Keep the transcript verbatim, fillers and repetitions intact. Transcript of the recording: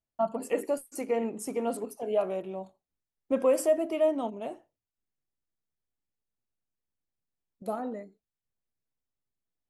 Ah, pues esto sí que, sí que nos gustaría verlo. ¿Me puedes repetir el nombre? Vale.